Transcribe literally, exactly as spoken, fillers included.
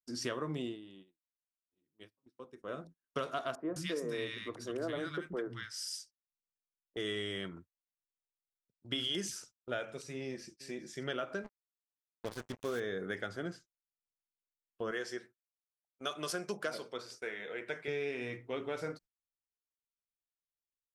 si abro mi, mi, mi Spotify, ¿verdad? Pero a- así, así este, lo que se me viene a la mente, pues, pues, eh, Biggies, la neta sí, sí, sí, sí me laten, por ese tipo de, de canciones, podría decir. No, no sé en tu caso, pues, este, ahorita que, ¿cuál, cuál es en